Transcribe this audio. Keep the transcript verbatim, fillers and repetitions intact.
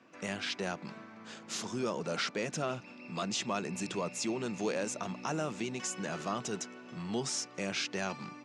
Ersterben. Früher oder später, manchmal in Situationen, wo er es am allerwenigsten erwartet, muss er sterben.